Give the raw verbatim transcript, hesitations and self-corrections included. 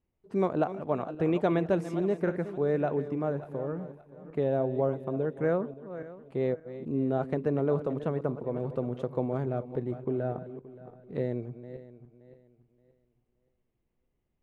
última- la- bueno, técnicamente al cine creo que fue la última de Thor, que era War and Thunder, creo, que mm, a gente no le gustó mucho, a mí tampoco me gustó mucho cómo es la película en